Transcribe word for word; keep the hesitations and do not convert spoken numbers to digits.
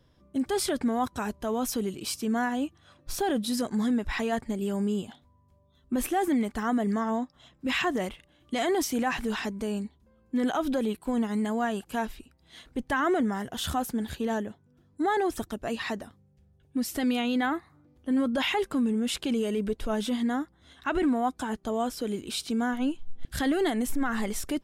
انتشرت مواقع التواصل الاجتماعي وصارت جزء مهم بحياتنا اليومية، بس لازم نتعامل معه بحذر لأنه سلاح ذو حدين. من الأفضل يكون عندنا وعي كافي بالتعامل مع الأشخاص من خلاله وما نوثق بأي حدا. مستمعينا، لنوضح لكم المشكلة اللي بتواجهنا عبر مواقع التواصل الاجتماعي، خلونا نسمع هالسكت